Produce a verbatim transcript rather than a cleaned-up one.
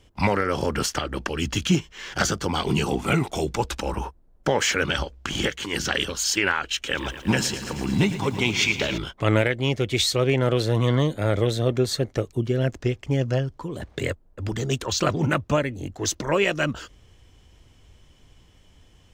Morel ho dostal do politiky a za to má u neho veľkú podporu. Pošleme ho pěkně za jeho synáčkem. Dnes je tomu nejvhodnější den. Pan radní totiž slaví narozeniny a rozhodl se to udělat pěkně velkolepě. Bude mít oslavu na parníku s projevem